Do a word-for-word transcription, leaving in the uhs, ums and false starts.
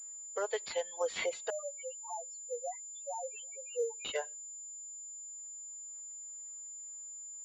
Brotherton was historically house for West Riding of Yorkshire.